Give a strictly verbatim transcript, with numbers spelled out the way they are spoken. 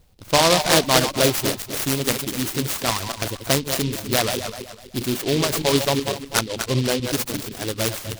The far-off outline of glaciers seen against the eastern sky has a faint tinge of yellow. It is almost horizontal and of unknown distance and elevation.